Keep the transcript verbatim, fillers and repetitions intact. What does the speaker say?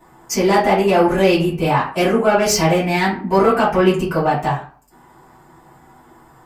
Zelatari aurre egitea errugabe zarenean borroka politiko bat da.